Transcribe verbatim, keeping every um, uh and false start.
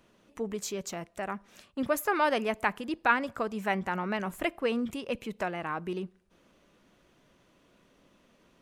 pubblici, eccetera. In questo modo gli attacchi di panico diventano meno frequenti e più tollerabili.